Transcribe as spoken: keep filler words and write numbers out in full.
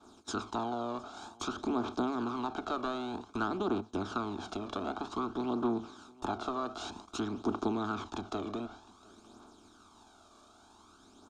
sa stalo, čo skúmaš ten, a možno napríklad aj nádory. Dá sa s týmto nejako z toho pohľadu pracovať, čiže buď pomáhaš pri tej identite.